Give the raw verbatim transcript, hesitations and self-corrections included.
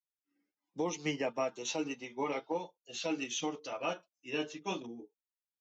Bost mila bat esalditik gorako esaldi sorta bat idatziko dugu.